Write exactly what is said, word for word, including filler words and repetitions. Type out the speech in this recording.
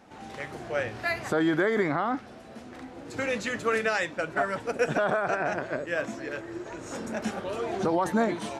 Can't complain. So you're dating, huh? Tune in June twenty-ninth on Paramount. Yes, yes. So what's next?